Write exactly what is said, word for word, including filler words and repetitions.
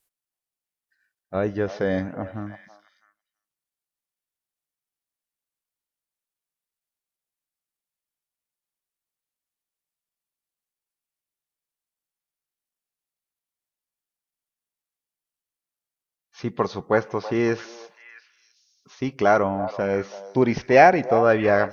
Ay, ya sé, ajá. Sí, por supuesto, sí es, sí, claro, o sea, es turistear y todavía